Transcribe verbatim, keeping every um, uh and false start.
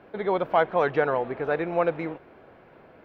I'm going to go with a five color general because I didn't want to be